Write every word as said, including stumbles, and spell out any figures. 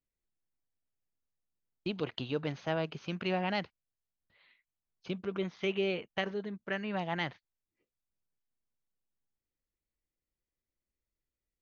Sí, porque yo pensaba que siempre iba a ganar. Siempre pensé que tarde o temprano iba a ganar.